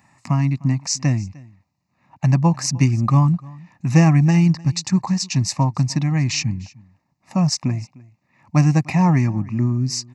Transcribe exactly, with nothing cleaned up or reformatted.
find it next day. And the box being gone, there remained but two questions for consideration. Firstly, whether the carrier would lose